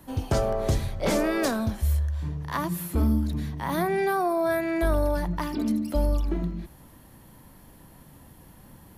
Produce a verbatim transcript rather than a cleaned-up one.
Enough, I fooled. I know, I know I acted bold.